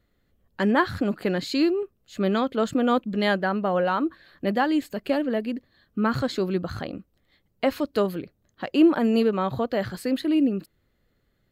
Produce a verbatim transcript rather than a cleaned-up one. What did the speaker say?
אנחנו כנשים, שמנות, לא שמנות, בני אדם בעולם, נדע להסתכל ולהגיד מה חשוב לי בחיים. איפה טוב לי? האם אני במערכות היחסים שלי נמצא?